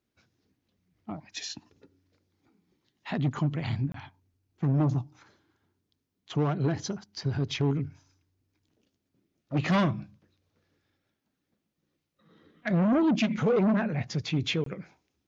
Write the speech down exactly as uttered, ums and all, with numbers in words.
I just, how do you comprehend that? For a mother to write a letter to her children. We can't. And what would you put in that letter to your children?